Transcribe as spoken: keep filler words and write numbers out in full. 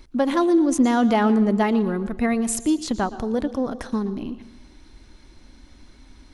But Helen was now down in the dining room preparing a speech about political economy.